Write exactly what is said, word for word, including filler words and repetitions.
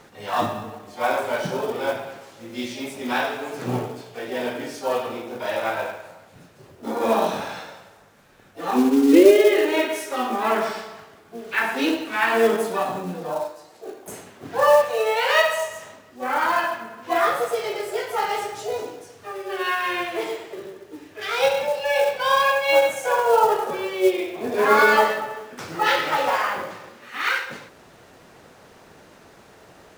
Ja, das war ja vorher schon, oder? Die schönste Meinung und bei der Bisswahl nicht dabei war. Ja, wie letzter Marsch. Auf Februar zweihundertacht. Und jetzt? Ja, lassen Sie denn das jetzt aber so geschwind? Nein, eigentlich gar nicht so viel. Ja, mancher Jahre.